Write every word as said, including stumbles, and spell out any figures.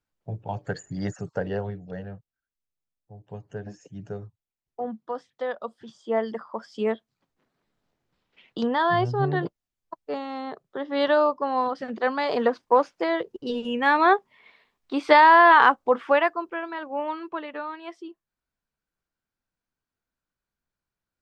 Un póster, sí, eso estaría muy bueno. Un póstercito. Un póster oficial de Josier. Y nada, eso en Ujú. realidad que prefiero como centrarme en los póster y nada más. Quizá por fuera comprarme algún polerón y así.